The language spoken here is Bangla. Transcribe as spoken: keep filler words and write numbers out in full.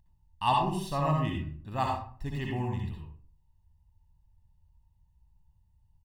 আবু সানাবিল রাহ থেকে বর্ণিত।